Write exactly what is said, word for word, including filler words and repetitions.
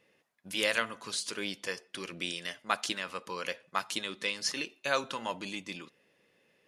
Vi erano costruite turbine, macchine a vapore, macchine utensili e automobili di lusso.